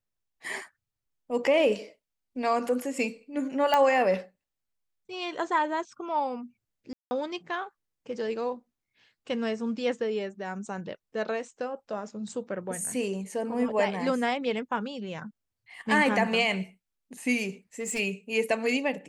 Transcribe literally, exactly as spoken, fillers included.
Ok. No, entonces sí, no, no la voy a ver. Sí, o sea, esa es como la única que yo digo que no es un diez de diez de Adam Sandler. De resto, todas son súper buenas. Sí, son muy Como la buenas. Luna de miel en familia. Me Ay, encanta. también. Sí, sí, sí. Y está muy divertido.